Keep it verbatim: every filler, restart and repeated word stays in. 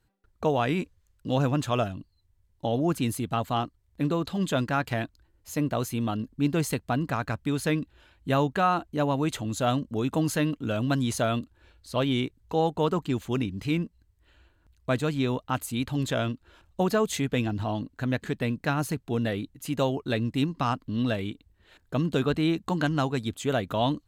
各位，我係溫楚良。俄烏戰事爆發，令到通脹加劇，星斗市民面對食品價格飆升，油價又話會重上每公升兩蚊以上，所以個個都叫苦連天。為咗要遏止通脹，澳洲儲備銀行琴日決定加息半厘至到零點八五厘。咁對嗰啲供緊樓嘅業主嚟講，